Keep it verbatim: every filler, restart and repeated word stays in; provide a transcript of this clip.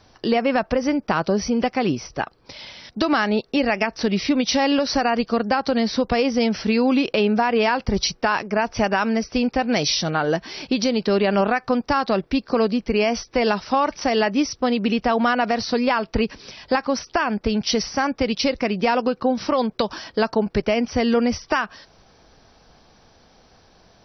le aveva presentato il sindacalista. Domani il ragazzo di Fiumicello sarà ricordato nel suo paese in Friuli e in varie altre città grazie ad Amnesty International. I genitori hanno raccontato al piccolo di Trieste la forza e la disponibilità umana verso gli altri, la costante, incessante ricerca di dialogo e confronto, la competenza e l'onestà.